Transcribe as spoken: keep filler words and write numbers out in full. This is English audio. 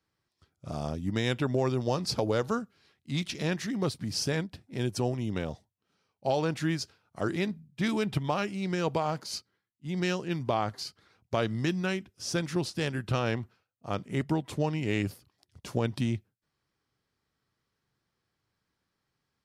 Uh, you may enter more than once. However, each entry must be sent in its own email. All entries are in, due into my email box, email inbox by midnight Central Standard Time on April twenty-eighth, twenty